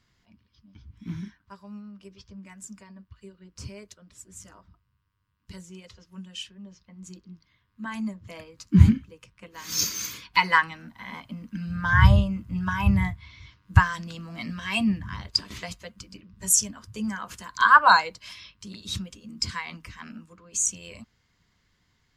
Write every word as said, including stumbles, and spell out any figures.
eigentlich nicht. Mhm. Warum gebe ich dem Ganzen keine Priorität? Und es ist ja auch per se etwas Wunderschönes, wenn sie in meine Welt Einblick gelangen, erlangen, äh, in, mein, in meine Wahrnehmung, in meinen Alltag. Vielleicht passieren auch Dinge auf der Arbeit, die ich mit ihnen teilen kann, wodurch sie